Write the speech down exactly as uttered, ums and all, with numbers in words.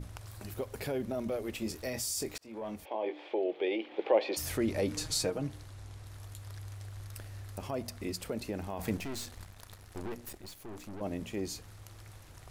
You've got the code number, which is S six one five four B. The price is three eight seven. The height is twenty and a half inches. The width is forty-one inches.